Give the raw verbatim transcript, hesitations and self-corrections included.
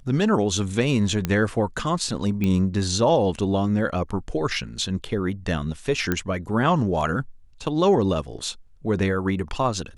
The minerals of veins are therefore constantly being dissolved along their upper portions and carried down the fissures by groundwater to lower levels, where they are redeposited.